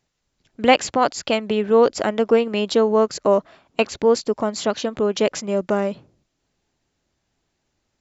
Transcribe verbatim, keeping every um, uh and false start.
black spots can be roads undergoing major works or exposed to construction projects nearby